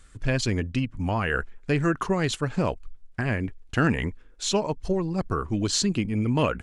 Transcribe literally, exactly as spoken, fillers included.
Passing a deep mire, they heard cries for help, and, turning, saw a poor leper who was sinking in the mud.